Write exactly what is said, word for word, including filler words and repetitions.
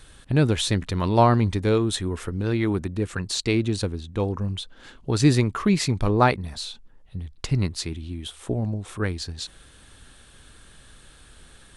Another symptom alarming to those who were familiar with the different stages of his doldrums was his increasing politeness and a tendency to use formal phrases.